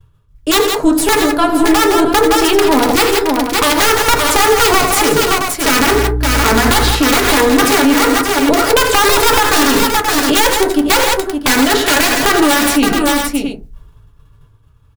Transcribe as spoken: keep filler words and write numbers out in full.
এই খুচরা দোকানগুলোর নতুন চেন হওয়াতে আমার চালু হচ্ছে, কারণ আমাদের সেরা কর্মচারীরা ওখানে চলে যেতে পারে। এই ঝুঁকিতে আমরা সারাক্ষণ রয়েছি।